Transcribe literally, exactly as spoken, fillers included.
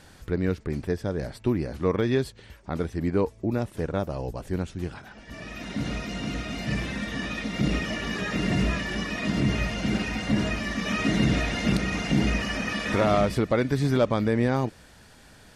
Premios Princesa de Asturias. Los Reyes han recibido una cerrada ovación a su llegada. Tras el paréntesis de la pandemia,